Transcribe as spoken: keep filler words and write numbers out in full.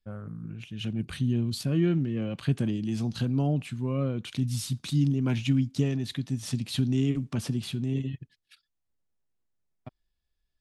Euh, je l'ai jamais pris euh, au sérieux, mais euh, après, tu as les, les entraînements, tu vois, euh, toutes les disciplines, les matchs du week-end, est-ce que tu es sélectionné ou pas sélectionné?